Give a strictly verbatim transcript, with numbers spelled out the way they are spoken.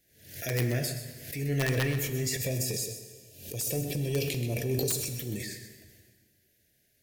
Además, tiene una gran influencia francesa, bastante mayor que en Marruecos y Túnez.